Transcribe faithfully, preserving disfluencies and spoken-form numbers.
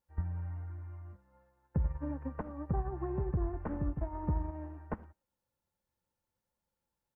Looking through the window today.